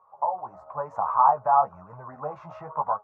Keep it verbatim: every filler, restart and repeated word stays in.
Always place a high value in the relationship of our